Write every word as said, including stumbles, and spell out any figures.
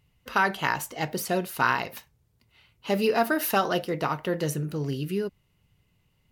Podcast, episode five. Have you ever felt like your doctor doesn't believe you?